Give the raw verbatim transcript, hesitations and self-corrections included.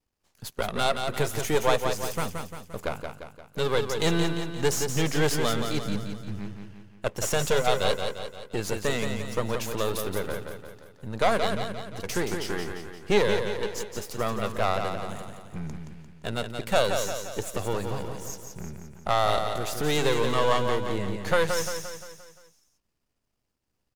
Sprout, not because the tree of life is the throne of God. In other words, in this New Jerusalem, Eden, mm-hmm. at the center of it is a thing from which flows the river. In the garden, the tree. Here, it's the throne of God and the Lamb. And that's because it's the Holy of Holies. Uh, verse three, there will no longer be any curse.